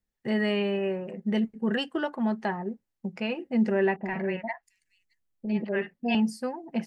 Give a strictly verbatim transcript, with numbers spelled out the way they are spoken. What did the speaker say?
de, de- del currículo como tal, ¿ok? Dentro de la carrera, dentro del pensum